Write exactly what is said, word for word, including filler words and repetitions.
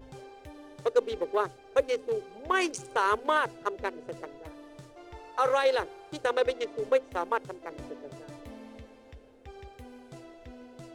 พระคัมภีร์บอกว่าพระเยซูไม่สามารถทำการอัศจรรย์ได้อะไรล่ะที่ทำให้พระเยซูไม่สามารถทำการอัศจรรย์ได้